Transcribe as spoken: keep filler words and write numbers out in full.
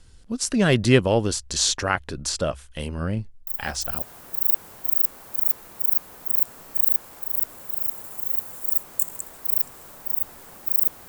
What's the idea of all this distracted stuff, Amory? Asked Al.